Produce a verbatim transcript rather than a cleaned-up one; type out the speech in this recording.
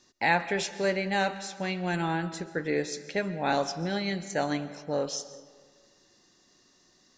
After splitting up, Swing went on to produce Kim Wilde's million-selling Close.